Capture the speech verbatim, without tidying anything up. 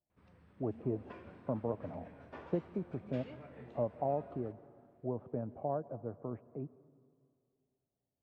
with kids from broken homes. sixty percent of all kids will spend part of their first eight